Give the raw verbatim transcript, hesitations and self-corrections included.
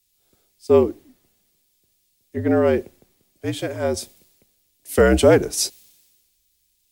So you're going to write, patient has pharyngitis.